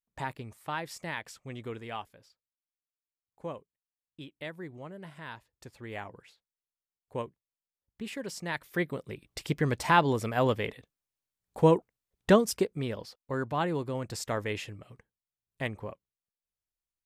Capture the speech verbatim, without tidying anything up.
packing five snacks when you go to the office. Quote, eat every one and a half to three hours. Quote, be sure to snack frequently to keep your metabolism elevated. Quote, don't skip meals or your body will go into starvation mode. End quote.